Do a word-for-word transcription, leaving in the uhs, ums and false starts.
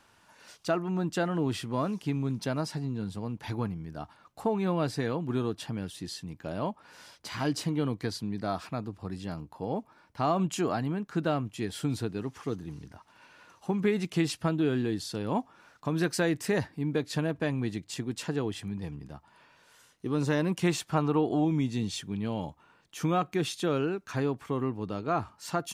짧은 문자는 오십 원, 긴 문자나 사진 전송은 백 원입니다. 콩 이용하세요. 무료로 참여할 수 있으니까요. 잘 챙겨놓겠습니다. 하나도 버리지 않고 다음 주 아니면 그 다음 주에 순서대로 풀어드립니다. 홈페이지 게시판도 열려 있어요. 검색 사이트에 임백천의 백뮤직 치고 찾아오시면 됩니다. 이번 사연은 게시판으로 오미진 씨군요. 중학교 시절 가요 프로를 보다가 사촌